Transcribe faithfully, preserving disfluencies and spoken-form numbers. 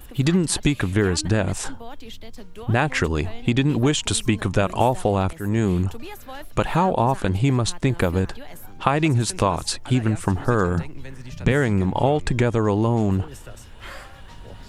He didn't speak of Vera's death. Naturally, he didn't wish to speak of that awful afternoon, but how often he must think of it, hiding his thoughts even from her, bearing them all together alone.